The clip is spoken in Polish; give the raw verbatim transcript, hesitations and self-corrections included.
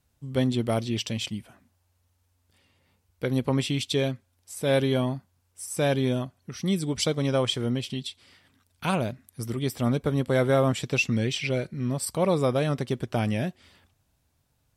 będzie bardziej szczęśliwe. Pewnie pomyśleliście, serio, serio, już nic głupszego nie dało się wymyślić, ale z drugiej strony pewnie pojawiała wam się też myśl, że no skoro zadają takie pytanie,